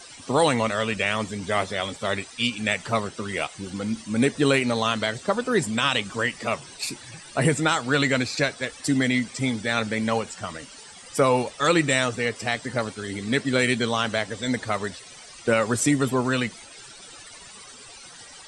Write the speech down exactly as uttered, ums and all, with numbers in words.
throwing on early downs, and Josh Allen started eating that cover three up. He was man- manipulating the linebackers. Cover three is not a great coverage. Like, it's not really going to shut that too many teams down if they know it's coming. So early downs, they attacked the cover three. He manipulated the linebackers in the coverage. The receivers were really